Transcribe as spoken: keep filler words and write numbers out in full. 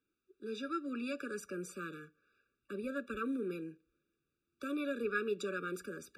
La jove volia que descansara. Havia de parar un moment. Tant era arribar mitja hora abans que després.